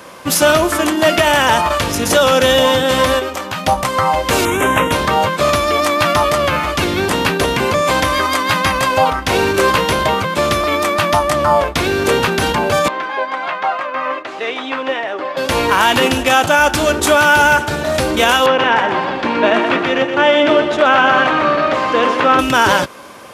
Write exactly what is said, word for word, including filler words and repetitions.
ሰው ፍለጋ ሲዞር አለንጋታቶቿ ያወራል በፍቅር አይኖቿ ጥርሷማ